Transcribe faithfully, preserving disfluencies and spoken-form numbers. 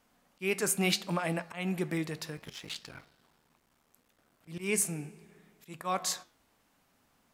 geht es nicht um eine eingebildete Geschichte. Wir lesen, wie Gott